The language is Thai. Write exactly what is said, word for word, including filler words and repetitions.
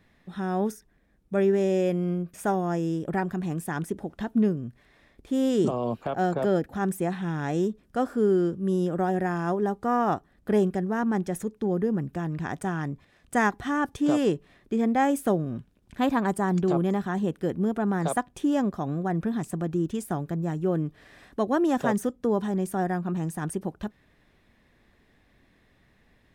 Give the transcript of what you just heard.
เฮาส์บริเวณซอยรามคำแหง สามสิบหกทับหนึ่ง ที่เอ่อเกิดความเสียหายก็คือมีรอยร้าวแล้วก็เกรงกันว่ามันจะทรุดตัวด้วยเหมือนกันค่ะอาจารย์จากภาพที่ดิฉันได้ส่งให้ทางอาจารย์ดูเนี่ยนะคะเหตุเกิดเมื่อประมาณสักเที่ยงของวันพฤหัสบดีที่สองกันยายนบอกว่ามีอาคารทรุดตัวภายในซอยรามคำแหง สามสิบหกทับ